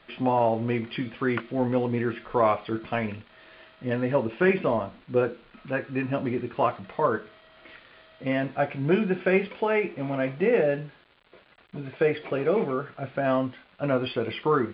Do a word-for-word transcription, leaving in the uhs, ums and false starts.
small, maybe two, three, four millimeters across. They're tiny. And they held the face on, but that didn't help me get the clock apart. And I could move the face plate, and when I did move the face plate over, I found another set of screws.